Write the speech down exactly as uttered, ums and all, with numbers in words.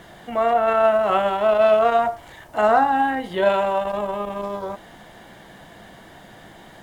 마아야